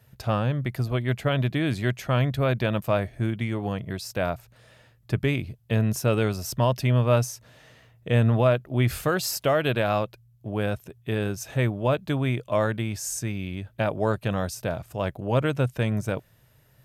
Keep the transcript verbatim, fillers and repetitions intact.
time, because what you're trying to do is you're trying to identify who do you want your staff to be. And so there was a small team of us, and what we first started out with is, hey, what do we already see at work in our staff? Like, what are the things that